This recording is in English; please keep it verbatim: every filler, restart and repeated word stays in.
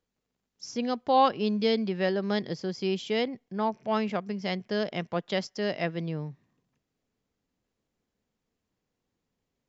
Singapore Indian Development Association Northpoint Shopping Centre and Portchester Avenue